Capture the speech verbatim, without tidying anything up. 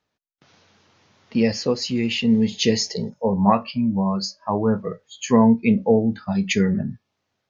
The association with jesting or mocking was, however, strong in Old High German.